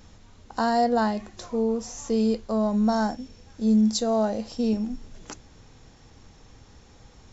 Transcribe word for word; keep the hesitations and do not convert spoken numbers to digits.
I like to see a man enjoy him.